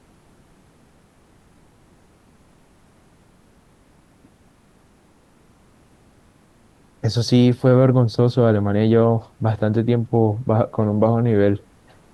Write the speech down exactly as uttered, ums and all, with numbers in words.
Eso sí fue vergonzoso. Alemania llevó bastante tiempo baja- con un bajo nivel.